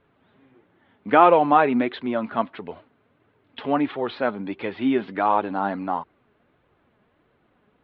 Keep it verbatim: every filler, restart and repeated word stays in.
God Almighty makes me uncomfortable twenty-four seven because He is God and I am not.